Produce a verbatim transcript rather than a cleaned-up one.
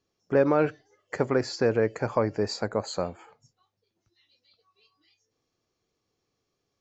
Ble mae'r cyfleusterau cyhoeddus agosaf?